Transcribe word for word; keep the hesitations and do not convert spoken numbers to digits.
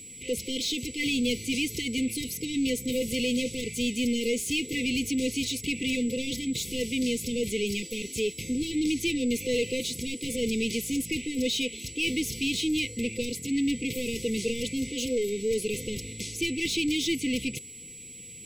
Старшее поколение активисты Одинцовского местного отделения партии «Единая Россия» провели тематический прием граждан в штабе местного отделения партии. Главными темами стали качество оказания медицинской помощи и обеспечение лекарственными препаратами граждан пожилого возраста. Все обращения жителей фиксировали.